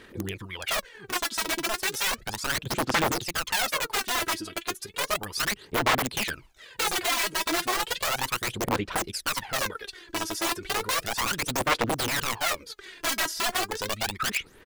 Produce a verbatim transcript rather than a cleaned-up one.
who ran for re-election. And by education. With a tight, expensive housing market, businesses and people growth has hard to be the first to live in their homes. That's so progressive of the country.